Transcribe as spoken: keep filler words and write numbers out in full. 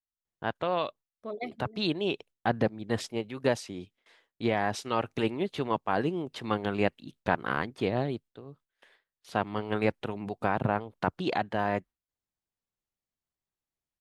Atau Boleh, tapi boleh. ini ada minusnya juga sih. Ya snorkelingnya cuma paling cuma ngelihat ikan aja itu sama ngelihat terumbu karang. Tapi ada